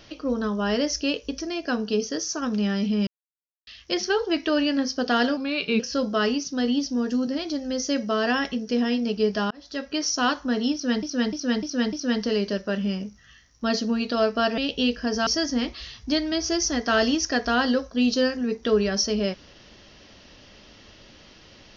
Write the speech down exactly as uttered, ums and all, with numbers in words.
Corona virus के इतने कम cases सामने आए हैं। इस वक्त विक्टोरियन अस्पतालों में एक सौ बाईस मरीज मौजूद हैं, जिनमें से बारह इंतहाई निगहदाश्त जबकि सात मरीज वेंटिलेटर पर हैं। मजमूई तौर पर एक हजार केसेस हैं, जिनमें से सैंतालीस का ताल्लुक रीजनल विक्टोरिया से है।